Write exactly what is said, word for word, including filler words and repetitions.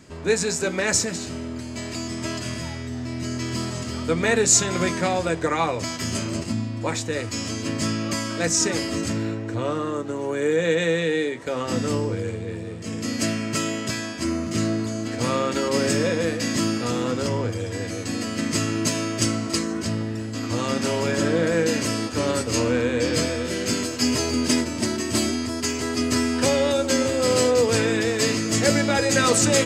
This is the message. The medicine we call the Graal. Watch that. Let's sing. Gone away, gone away. Gone away, gone away. Gone away, gone away. Gone away. Everybody now sing.